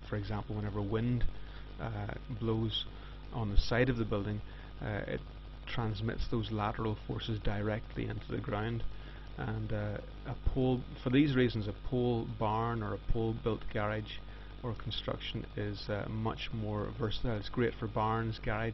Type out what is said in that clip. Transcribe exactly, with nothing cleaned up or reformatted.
For example, whenever wind uh, blows on the side of the building, uh, it transmits those lateral forces directly into the ground, and uh, a pole, for these reasons, a pole barn or a pole built garage or construction is uh, much more versatile. It's great for barns, garages,